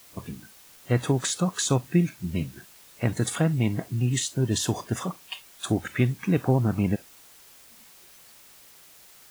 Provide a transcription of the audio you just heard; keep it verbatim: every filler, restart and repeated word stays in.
Jeg tok straks opp bylten min, hentet frem min nysnødde sorte frakk, tok pyntelig på meg mine